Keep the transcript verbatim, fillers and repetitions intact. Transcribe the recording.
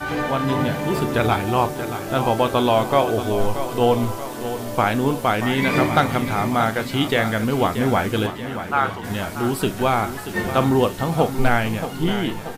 วันหนึ่งเนี่ยรู้สึกจะหลายรอบจะหลายท่านผบ.ตร.ก็โอ้โหโดนฝ่ายนู้นฝ่ายนี้นะครับตั้งคำถามมาก็ชี้แจงกันไม่หวัดไม่ไหวกันเลยล่าสุดเนี่ยรู้สึกว่าตำรวจทั้งหกนายเนี่ยที่